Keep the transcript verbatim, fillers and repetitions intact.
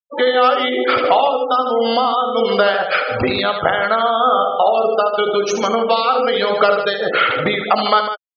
के आई औरतों मान हुंदा है दियां भैणां औरतां ते दुश्मन वार नहीं करदे भी अम्मा